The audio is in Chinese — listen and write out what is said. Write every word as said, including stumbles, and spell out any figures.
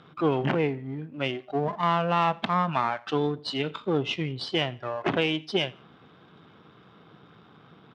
个位于美国阿拉巴马州杰克逊县的非建